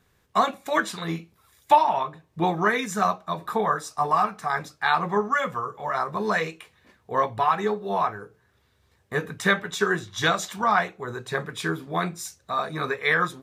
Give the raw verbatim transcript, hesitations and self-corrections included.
Unfortunately, fog will raise up, of course, a lot of times out of a river or out of a lake or a body of water. If the temperature is just right, where the temperature is once, uh, you know, the air's